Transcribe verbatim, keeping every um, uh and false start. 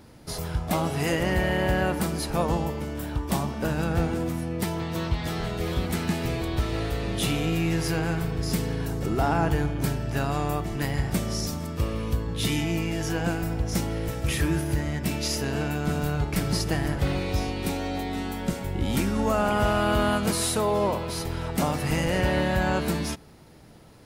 Of heaven's hope on earth, Jesus, light in the darkness, Jesus, truth in each circumstance. You are the source of heaven's